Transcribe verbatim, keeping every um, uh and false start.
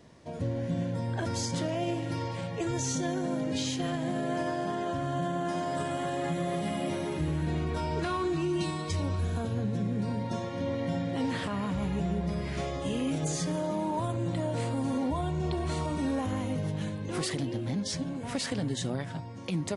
Up straight in the sunshine. Verschillende mensen, verschillende zorgen. Inter